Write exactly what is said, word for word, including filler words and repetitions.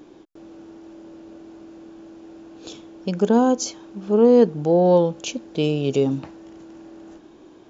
играть в ред бол четыре